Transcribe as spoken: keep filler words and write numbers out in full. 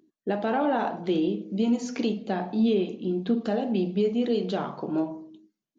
La parola "the" viene scritta "ye" in tutta la Bibbia di re Giacomo.